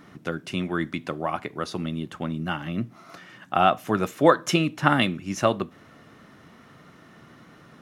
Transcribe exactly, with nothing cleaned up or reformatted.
thirteen, where he beat The Rock at WrestleMania twenty-nine. Uh, for the fourteenth time, he's held the